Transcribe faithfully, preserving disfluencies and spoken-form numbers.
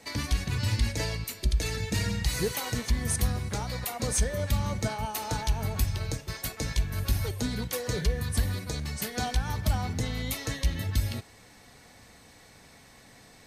E tá difícil, complicado pra você voltar. Prefiro pelo jeito sem, sem olhar pra mim.